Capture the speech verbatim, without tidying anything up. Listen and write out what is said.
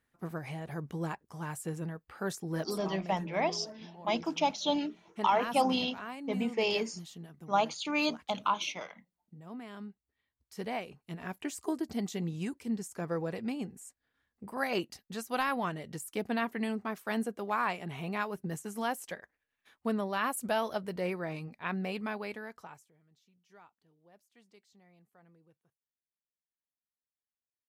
of her head, her black glasses, and her pursed lips. Luther Vandross, Michael Jackson, R. Kelly, Babyface, Blackstreet, and Usher. No, ma'am. Today, in after-school detention, you can discover what it means. Great, just what I wanted, to skip an afternoon with my friends at the Y and hang out with Missus Lester. When the last bell of the day rang, I made my way to her classroom, and she dropped a Webster's Dictionary in front of me with the